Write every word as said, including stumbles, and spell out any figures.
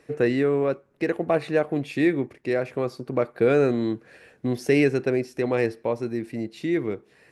E eu a- queria compartilhar contigo, porque acho que é um assunto bacana. Não, não sei exatamente se tem uma resposta definitiva,